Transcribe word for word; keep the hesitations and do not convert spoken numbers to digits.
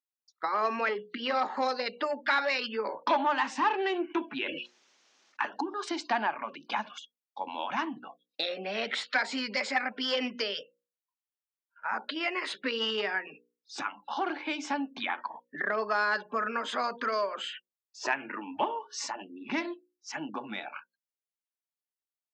Como el piojo de tu cabello. Como la sarna en tu piel. Algunos están arrodillados, como orando. En éxtasis de serpiente. ¿A quién espían? San Jorge y Santiago. Rogad por nosotros. San Rumbó, San Miguel, San Gomer.